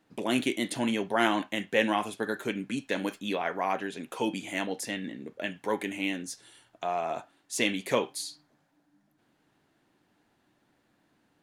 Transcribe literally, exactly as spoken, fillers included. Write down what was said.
blanket Antonio Brown, and Ben Roethlisberger couldn't beat them with Eli Rogers and Kobe Hamilton and, and broken hands uh, Sammy Coates.